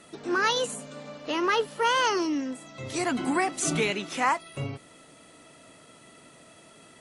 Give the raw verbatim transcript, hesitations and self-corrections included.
Mice? They're my friends. Get a grip, scaredy cat.